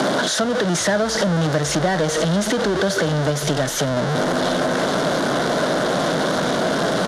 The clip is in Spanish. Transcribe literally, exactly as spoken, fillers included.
son utilizados en universidades e institutos de investigación.